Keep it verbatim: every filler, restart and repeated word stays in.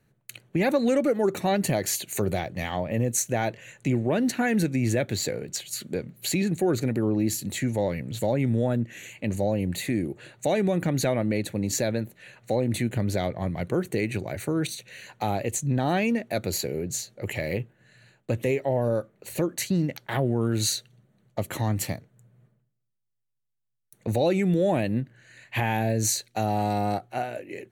we have a little bit more context for that now, and it's that the runtimes of these episodes, season four is going to be released in two volumes, volume one and volume two. Volume one comes out on May twenty-seventh. Volume two comes out on my birthday, July first. Uh, it's nine episodes, okay, but they are thirteen hours of content. Volume one has uh, uh,